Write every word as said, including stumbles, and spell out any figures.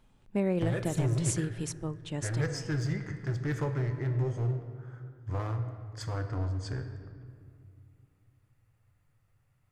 Mary looked at him to see if he spoke jesting. Der letzte Sieg des B V B in Bochum war zweitausendzehn.